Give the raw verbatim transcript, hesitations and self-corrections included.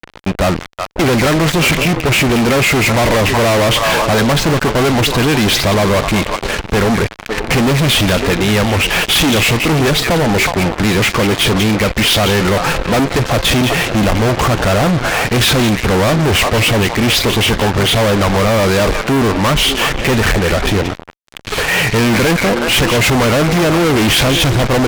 y vendrán los dos equipos y vendrán sus barras bravas, además de lo que podemos tener instalado aquí. Pero hombre, ¿qué necesidad teníamos si nosotros ya estábamos cumplidos con Echeminga, Pisarello, Dante Fachin y la monja Caram, esa improbable esposa de Cristo que se confesaba enamorada de Artur Mas? ¡Qué degeneración! El reto se consumará el día nueve y Sánchez ha prometido